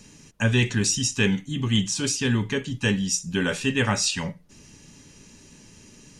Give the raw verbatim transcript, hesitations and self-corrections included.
avec le système hybride socialo-capitaliste de la Fédération,